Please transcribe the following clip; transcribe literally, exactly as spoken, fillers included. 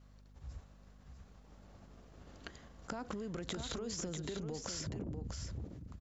как выбрать устройство sberbox